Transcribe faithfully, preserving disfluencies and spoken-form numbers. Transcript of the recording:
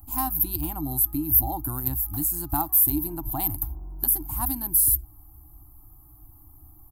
have the animals be vulgar if this is about saving the planet? Doesn't having them sp-